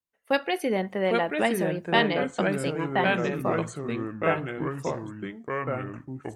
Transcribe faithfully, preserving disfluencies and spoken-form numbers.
Fue presidente del Advisory Panel of Think Tank Reform.